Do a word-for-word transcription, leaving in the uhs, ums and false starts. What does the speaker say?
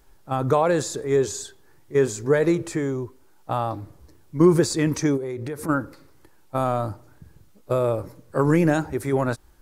Uh, God is is is ready to um, move us into a different uh, uh, arena, if you want to.